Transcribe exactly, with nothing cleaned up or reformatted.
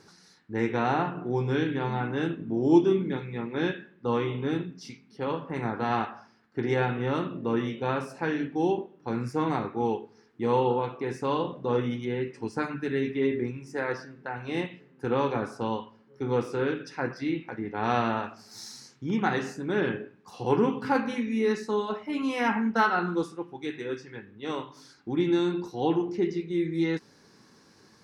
내가 오늘 명하는 모든 명령을 너희는 지켜 행하라. 그리하면 너희가 살고 번성하고 여호와께서 너희의 조상들에게 맹세하신 땅에 들어가서 그것을 차지하리라. 이 말씀을 거룩하기 위해서 행해야 한다라는 것으로 보게 되어지면요, 우리는 거룩해지기 위해